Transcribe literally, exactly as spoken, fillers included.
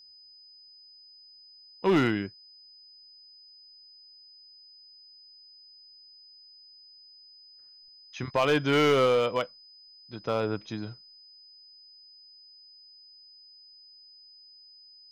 Oui, oui, oui. Tu me parlais de, euh, ouais, de ta aptitude.